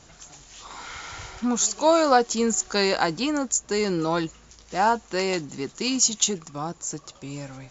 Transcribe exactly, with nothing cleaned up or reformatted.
мужское латинское одиннадцатое ноль пятое две тысячи двадцать первый